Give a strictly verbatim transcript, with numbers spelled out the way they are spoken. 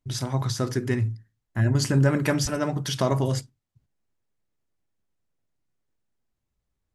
بصراحة كسرت الدنيا. يعني مسلم ده من كام سنة ده ما كنتش تعرفه أصلا.